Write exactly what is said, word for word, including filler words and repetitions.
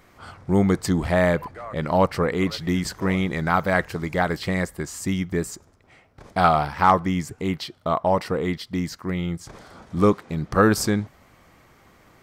rumored to have an Ultra H D screen, and I've actually got a chance to see this, uh, how these H uh, Ultra H D screens look in person.